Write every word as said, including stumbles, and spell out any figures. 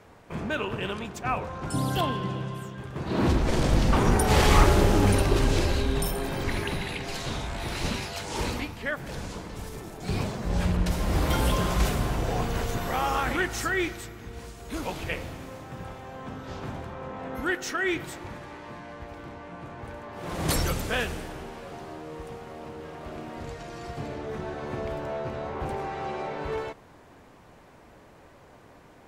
Middle enemy tower. Be careful. Right. Retreat. Okay. Retreat. Defend.